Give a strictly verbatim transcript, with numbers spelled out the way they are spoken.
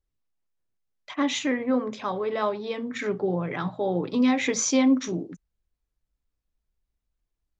它是用调味料腌制过，然后应该是先煮